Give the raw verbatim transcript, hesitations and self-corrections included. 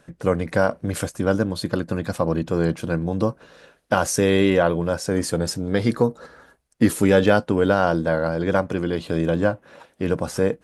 Electrónica, mi festival de música electrónica favorito, de hecho, en el mundo. Hace algunas ediciones en México y fui allá, tuve la, la- el gran privilegio de ir allá y lo pasé